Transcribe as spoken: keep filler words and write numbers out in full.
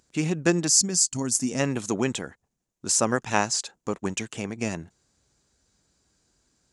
He had been dismissed towards the end of the winter. The summer passed, but winter came again.